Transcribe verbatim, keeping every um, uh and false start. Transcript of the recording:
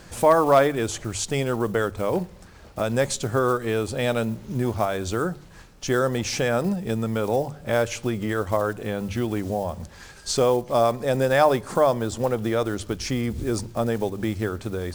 Far right is Christina Roberto. Uh, next to her is Anna Neuheiser, Jeremy Shen in the middle, Ashley Gearhart, and Julie Wong. So, um, and then Allie Crum is one of the others, but she is unable to be here today.